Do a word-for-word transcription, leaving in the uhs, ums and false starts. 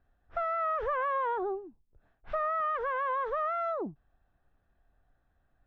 home, home.